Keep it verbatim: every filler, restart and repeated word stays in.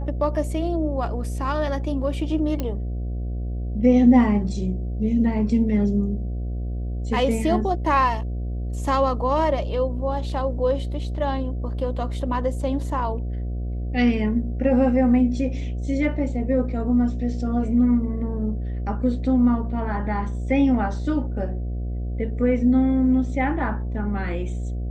pipoca sem o, o sal, ela tem gosto de milho. Verdade, verdade mesmo. Você Aí tem se eu razão. botar sal agora, eu vou achar o gosto estranho, porque eu tô acostumada sem o sal. É, provavelmente, você já percebeu que algumas pessoas não, não acostumam o paladar sem o açúcar, depois não, não se adapta mais.